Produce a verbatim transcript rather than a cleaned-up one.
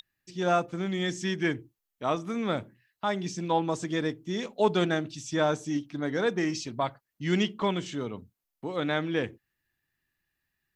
teşkilatının üyesiydin. Yazdın mı? Hangisinin olması gerektiği o dönemki siyasi iklime göre değişir. Bak, unique konuşuyorum. Bu önemli.